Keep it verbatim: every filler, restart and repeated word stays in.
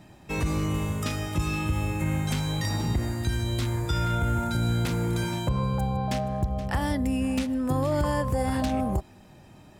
I need more than